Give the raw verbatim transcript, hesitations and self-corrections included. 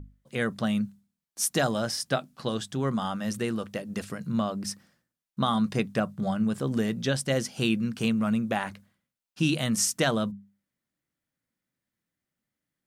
airplane. Stella stuck close to her mom as they looked at different mugs. Mom picked up one with a lid just as Hayden came running back. He and Stella